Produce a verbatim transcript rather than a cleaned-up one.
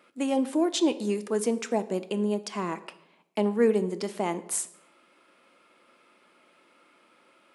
The unfortunate youth was intrepid in the attack and rude in the defense.